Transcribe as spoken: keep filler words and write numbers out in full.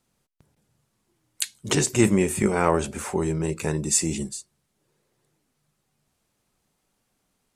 Just give me a few hours before you make any decisions.